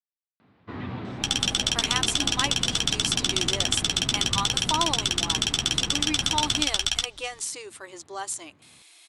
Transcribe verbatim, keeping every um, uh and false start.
Perhaps he might be induced to do this, and on the following one, he would recall him and again sue for his blessing.